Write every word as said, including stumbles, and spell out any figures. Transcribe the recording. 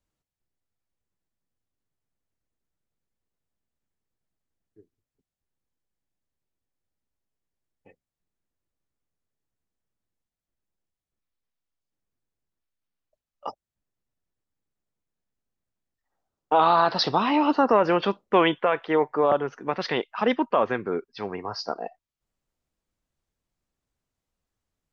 はい。ああー、確かにバイオハザードは自分ちょっと見た記憶はあるんですけど、まあ確かにハリーポッターは全部自分も見ましたね。